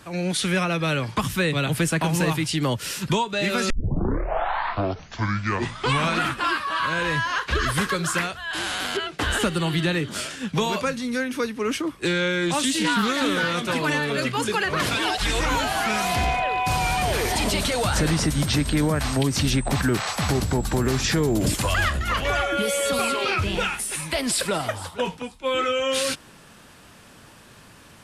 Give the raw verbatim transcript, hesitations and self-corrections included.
On se verra là-bas alors. Parfait, voilà. On fait ça comme ça effectivement. Bon ben... Euh... Entre les gars. Voilà. Allez, vu comme ça... Ça donne envie d'aller. Bon, on veut pas le jingle une fois du Polo Show euh, oh, si, si, si tu veux. Euh, attends, euh, je pense qu'on l'a pas fait. D J K un. Salut, c'est D J K un. Moi aussi, j'écoute le Popo Polo Show. Le son dance, dance floor. Popo Polo.